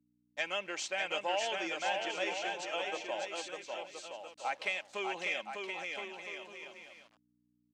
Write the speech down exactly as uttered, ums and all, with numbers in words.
and understandeth all the imaginations of the thoughts. I can't fool him.